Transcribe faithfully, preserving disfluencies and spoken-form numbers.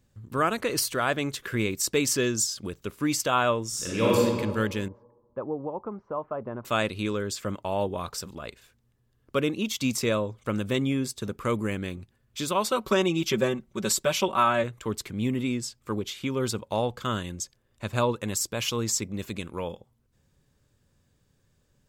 Veronica is striving to create spaces with the freestyles and the ultimate convergence that will welcome self-identified healers from all walks of life. But in each detail, from the venues to the programming, she's also planning each event with a special eye towards communities for which healers of all kinds have held an especially significant role.